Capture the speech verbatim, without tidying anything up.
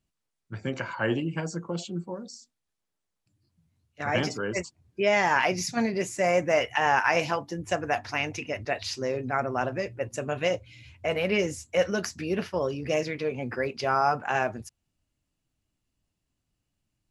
I think Heidi has a question for us. Yeah, I just, yeah, I just wanted to say that uh, I helped in some of that planting at Dutch Slough, not a lot of it, but some of it. And it is, it looks beautiful. You guys are doing a great job. Um, it's